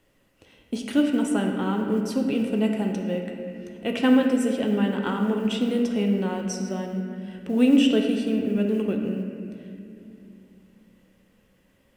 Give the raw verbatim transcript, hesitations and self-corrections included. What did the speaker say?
Ich griff nach seinem Arm und zog ihn von der Kante weg. Er klammerte sich an meine Arme und schien den Tränen nahe zu sein. Beruhigend strich ich ihm über den Rücken.